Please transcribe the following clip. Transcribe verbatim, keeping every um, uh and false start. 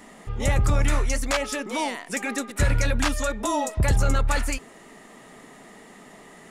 Не курю, если меньше двух. За грудью пятерка, люблю свой бух. Кольцо на пальце.